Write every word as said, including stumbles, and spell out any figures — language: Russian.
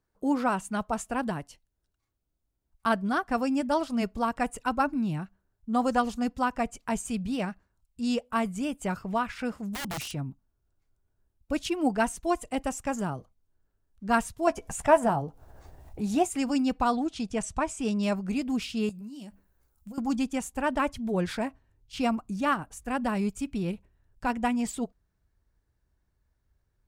ужасно пострадать. Однако вы не должны плакать обо мне, но вы должны плакать о себе и о детях ваших в будущем. Почему Господь это сказал? Господь сказал: если вы не получите спасение в грядущие дни, вы будете страдать больше, чем я страдаю теперь, когда несу